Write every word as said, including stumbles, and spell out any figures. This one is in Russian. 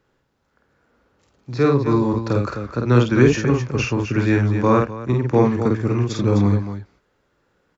Дело было вот так. Однажды вечером пошел с друзьями в бар и не помню, как вернуться домой.